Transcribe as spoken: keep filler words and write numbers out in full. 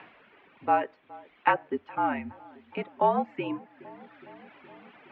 But at the time, it all seemed